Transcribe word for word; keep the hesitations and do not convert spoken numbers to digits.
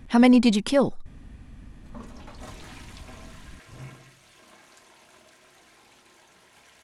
How many did you kill?